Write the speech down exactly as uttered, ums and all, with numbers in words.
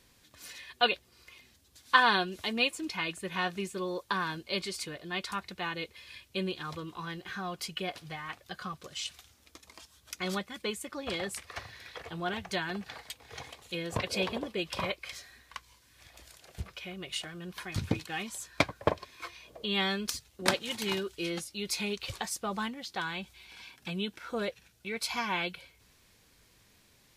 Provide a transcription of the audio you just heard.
Okay. Um, I made some tags that have these little um, edges to it, and I talked about it in the album on how to get that accomplished. And what that basically is, and what I've done, is I've taken the Big Kick. Okay, make sure I'm in frame for you guys. And what you do is you take a Spellbinders die and you put your tag